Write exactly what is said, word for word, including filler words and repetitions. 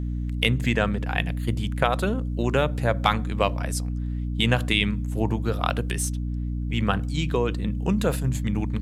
Entweder mit einer Kreditkarte oder per Banküberweisung, je nachdem, wo du gerade bist. Wie man eGold in unter fünf Minuten